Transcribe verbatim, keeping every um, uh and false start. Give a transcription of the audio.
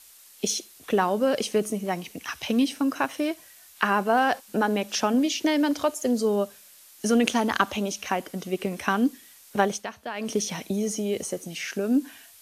Ich glaube, ich will jetzt nicht sagen, ich bin abhängig vom Kaffee, aber man merkt schon, wie schnell man trotzdem so, so eine kleine Abhängigkeit entwickeln kann, weil ich dachte eigentlich, ja, easy ist jetzt nicht schlimm.